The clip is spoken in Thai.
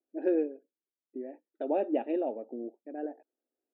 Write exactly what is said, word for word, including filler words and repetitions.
เออดีไหมแต่ว่าอยากให้หลอกกว่ากูแค่นั้นแหละ